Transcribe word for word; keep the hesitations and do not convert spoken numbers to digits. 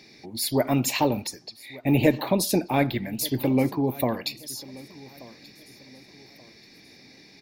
were untalented, and he had constant arguments with the local authorities.